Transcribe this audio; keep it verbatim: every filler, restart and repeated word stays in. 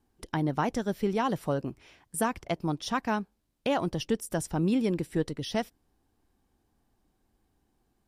eine weitere Filiale folgen, sagt Edmond Chaka. Er unterstützt das familiengeführte Geschäft